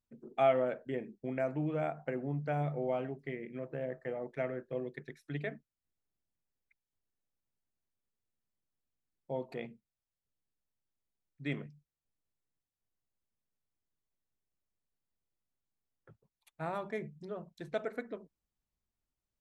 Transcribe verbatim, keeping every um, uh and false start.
Ahora, bien, ¿una duda, pregunta o algo que no te haya quedado claro de todo lo que te expliqué? Ok, dime. Ah, ok, no, está perfecto.